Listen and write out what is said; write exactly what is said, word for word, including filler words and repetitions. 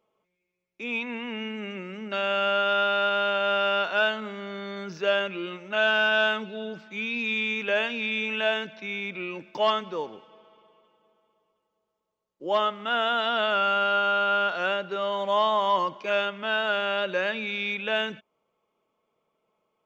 إنا أنزلناه في ليلة القدر وما أدراك ما ليلة